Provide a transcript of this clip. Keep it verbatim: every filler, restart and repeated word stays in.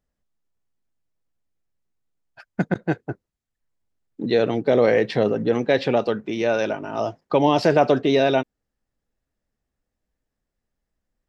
Yo nunca lo he hecho, yo nunca he hecho la tortilla de la nada. ¿Cómo haces la tortilla de la